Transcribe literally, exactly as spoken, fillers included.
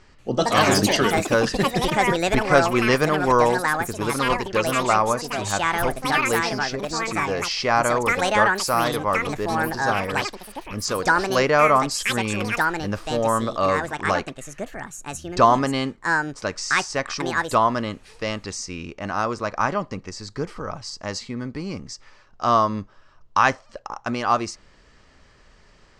Well, that's obviously true because because we live in a world because we live in a world because we live in a world that doesn't allow us to have healthy relationships to the shadow or the dark side of our libidinal desires, and so it's played out on screen in the form of like dominant, it's like sexual dominant fantasy, and I was like, I don't think this is good for us as human beings. Um, I, th- I mean, obviously.